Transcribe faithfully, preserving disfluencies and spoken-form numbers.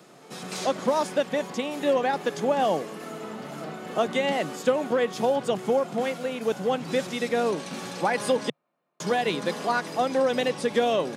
Across the fifteen to about the twelve. Again, Stonebridge holds a four-point lead with one fifty to go. Reitzel gets ready. The clock under a minute to go.